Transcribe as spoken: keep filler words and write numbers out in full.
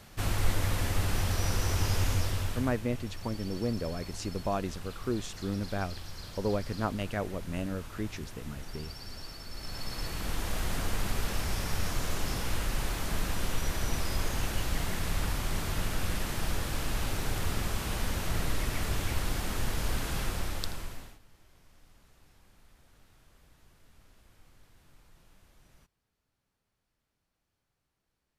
From my vantage point in the window, I could see the bodies of her crew strewn about, although I could not make out what manner of creatures they might be.